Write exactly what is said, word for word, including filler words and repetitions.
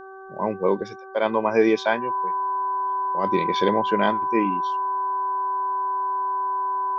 a un juego que se está esperando más de diez años, pues bueno, tiene que ser emocionante y